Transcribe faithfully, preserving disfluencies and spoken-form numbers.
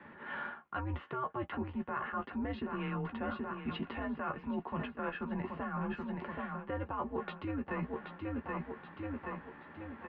I'm going to start by talking about how to measure the aorta, which it turns out is more controversial than it sounds, then about what to do with those, what to do with those, what to do with those.